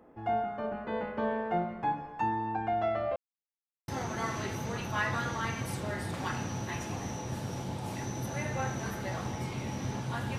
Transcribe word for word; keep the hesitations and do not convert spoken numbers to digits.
Normally forty-five online, in stores twenty. Nice one. So we have one in the middle. I'll give